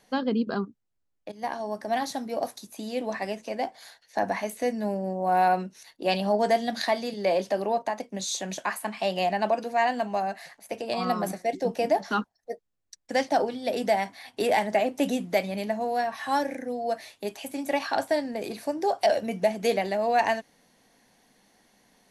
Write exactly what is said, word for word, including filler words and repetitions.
ده غريب قوي. لا هو كمان عشان بيقف كتير وحاجات كده، فبحس انه آم، يعني هو ده اللي مخلي ال- التجربة بتاعتك مش مش احسن حاجة. يعني انا برضو فعلا لما افتكر، يعني لما اه، سافرت وكده صح. فضلت اقول ايه ده، ايه انا تعبت جدا، يعني اللي هو حر و... يعني تحسي ان انت رايحة اصلا الفندق آه، متبهدلة، اللي هو انا